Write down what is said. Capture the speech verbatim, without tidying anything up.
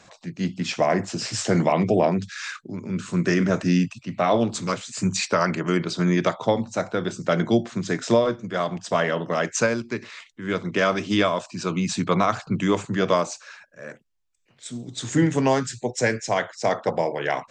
die, die, die Schweiz, das ist ein Wanderland und, und von dem her, die, die, die Bauern zum Beispiel sind sich daran gewöhnt, dass wenn ihr da kommt, sagt er, wir sind eine Gruppe von sechs Leuten, wir haben zwei oder drei Zelte, wir würden gerne hier auf dieser Wiese übernachten, dürfen wir das? Äh, zu, zu fünfundneunzig Prozent sagt, sagt der Bauer ja.